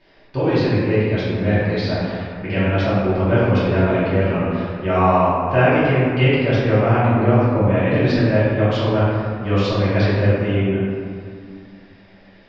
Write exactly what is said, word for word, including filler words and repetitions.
Toi selkeästi merkeissä, mikä me näistä puhutaan leffoista jälleen kerran. Ja tääkin Geekcast on vähän niin kuin jatkoa meidän edelliselle jaksolle, jossa me käsiteltiin